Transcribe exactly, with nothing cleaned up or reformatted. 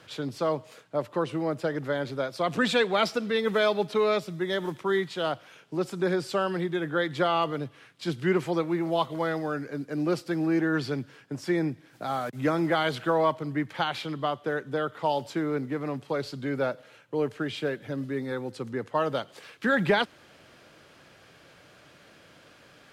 And so, of course, we want to take advantage of that. So I appreciate Weston being available to us and being able to preach. Uh, listen to his sermon. He did a great job, and it's just beautiful that we can walk away and we're en- enlisting leaders and, and seeing uh, young guys grow up and be passionate about their, their call too, and giving them a place to do that. Really appreciate him being able to be a part of that. If you're a guest,